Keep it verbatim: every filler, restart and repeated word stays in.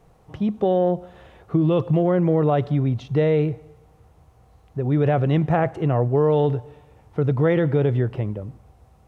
people who look more and more like you each day, that we would have an impact in our world for the greater good of your kingdom.